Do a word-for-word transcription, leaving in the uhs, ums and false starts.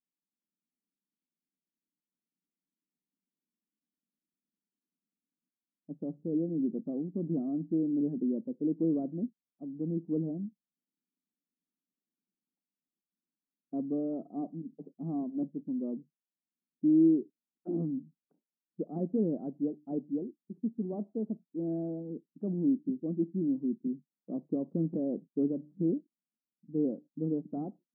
अच्छा, ऑस्ट्रेलिया ने जीता था, वो तो ध्यान से मेरे हट गया था। चलिए कोई बात नहीं, अब दोनों इक्वल है। अब आप, हाँ मैं पूछूंगा अब कि जो आईपीएल है, आईपीएल आईपीएल उसकी शुरुआत सब अ, कब हुई थी, कौन सी ईस्वी में हुई थी? तो आपके ऑप्शन है दो हजार छः, दो हजार सात,